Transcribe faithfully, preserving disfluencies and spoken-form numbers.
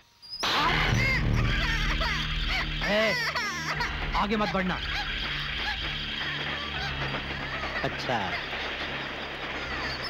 ए, आगे मत बढ़ना। अच्छा,